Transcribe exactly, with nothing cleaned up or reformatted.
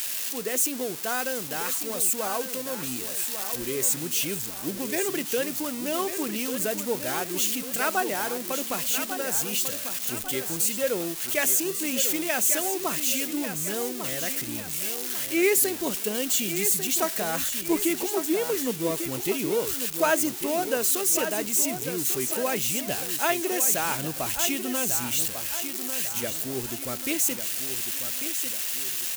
pudessem voltar a andar com a sua autonomia. Por esse motivo, o governo britânico não puniu os advogados que trabalharam para o partido nazista, porque considerou que a simples filiação ao partido não era crime. E isso é importante de se destacar, porque, como vimos no bloco anterior, quase toda a sociedade civil foi coagida a ingressar no partido nazista. De acordo com a percepção